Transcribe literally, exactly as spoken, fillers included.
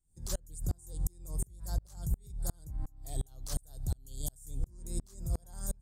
Trap está seguindo, fica traficando. Ela gosta da minha cintura ignorante.